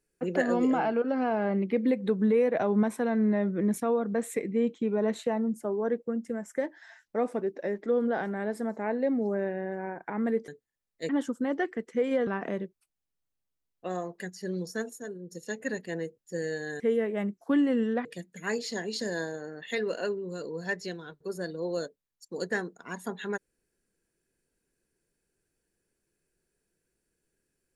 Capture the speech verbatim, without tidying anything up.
حتى غريبة قوي هم قوي. قالوا لها نجيب لك دوبلير او مثلا نصور بس ايديكي، بلاش يعني نصورك وانتي ماسكاه. رفضت، قالت لهم لا انا لازم اتعلم، وعملت. احنا شفناه ده كانت هي العقارب. اه كانت في المسلسل انت فاكرة كانت آه، هي يعني كل اللي كانت عايشة عيشة حلوة قوي وه- وهادية مع جوزها اللي هو اسمه ايه ده، عارفة محمد